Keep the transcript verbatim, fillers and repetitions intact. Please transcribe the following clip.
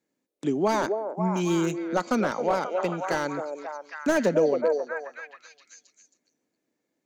หรือว่ามีลักษณะว่าเป็นการน่าจะโดน